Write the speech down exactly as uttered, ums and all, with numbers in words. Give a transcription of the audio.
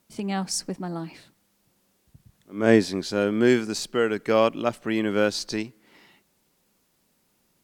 anything else with my life. Amazing. So move of the Spirit of God, Loughborough University.